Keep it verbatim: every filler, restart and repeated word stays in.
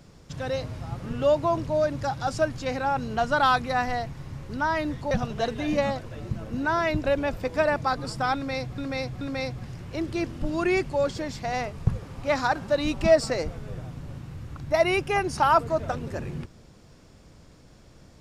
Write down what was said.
करे लोगों को इनका असल चेहरा नज़र आ गया है, ना इनको हमदर्दी है, ना इनके में फ़िक्र है। पाकिस्तान में में में इनकी पूरी कोशिश है कि हर तरीके से तहरीक इंसाफ को तंग करें।